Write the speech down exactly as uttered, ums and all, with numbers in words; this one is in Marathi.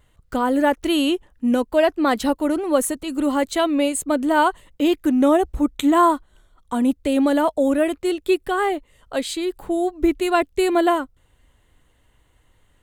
काल रात्री नकळत माझ्याकडून वसतिगृहाच्या मेसमधला एक नळ फुटला आणि ते मला ओरडतील की काय अशी खूप भीती वाटतेय मला.